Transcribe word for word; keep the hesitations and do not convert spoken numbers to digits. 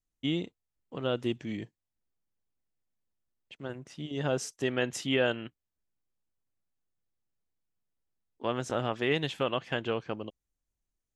I oder Debüt? Ich meine, T heißt dementieren. Wollen wir es einfach wählen? Ich würde noch keinen Joker benutzen.